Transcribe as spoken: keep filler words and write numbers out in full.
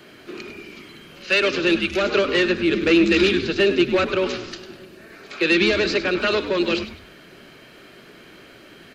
cero sesenta y cuatro, es decir, veinte mil sesenta y cuatro, que debía haberse cantado con dos...